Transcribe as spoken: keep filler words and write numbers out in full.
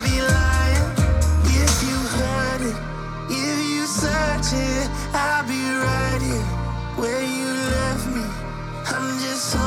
Be lying if you heard it. If you search it, I'll be right here where you left me. I'm just